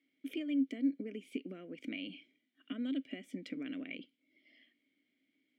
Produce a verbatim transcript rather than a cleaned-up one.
feeling didn't really sit well with me. I'm not a person to run away.